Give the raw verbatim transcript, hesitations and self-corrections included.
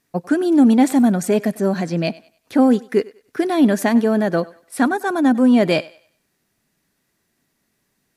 区民の皆様の生活をはじめ、教育、区内の産業など様々な分野で